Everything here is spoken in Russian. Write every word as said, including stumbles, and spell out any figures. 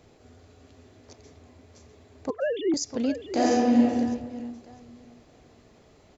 покажи сплит таймер